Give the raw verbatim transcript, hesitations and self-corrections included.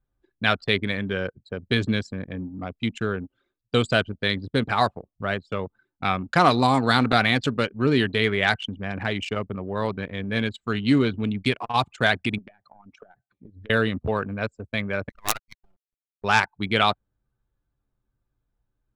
now taking it into to business and, and my future and those types of things. It's been powerful, right? So, um, kind of long roundabout answer, but really your daily actions, man, how you show up in the world, and, and then it's for you is when you get off track, getting back on track is very important, and that's the thing that I think a lot of people lack. We get off